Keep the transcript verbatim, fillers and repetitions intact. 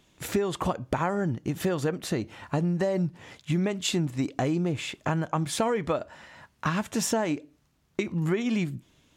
feels quite barren. It feels empty. And then you mentioned the Amish, and I'm sorry, but I have to say, it really